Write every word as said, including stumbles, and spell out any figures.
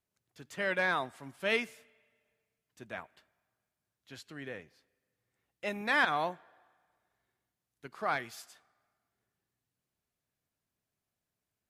to tear down from faith to doubt. Just three days. And now, the Christ